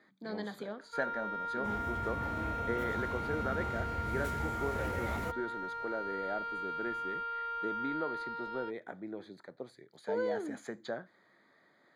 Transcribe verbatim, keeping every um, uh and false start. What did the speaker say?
¿Dónde nació? Cerca de donde nació, justo. Eh, le concede una beca y gracias a eso pudo realizar sus estudios en la Escuela de Artes de Dresde de mil novecientos nueve a mil novecientos catorce. O sea, uh. ya se acecha